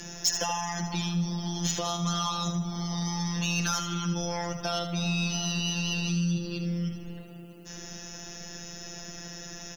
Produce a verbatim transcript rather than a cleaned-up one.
استعتبوا فما هم من المعتبين.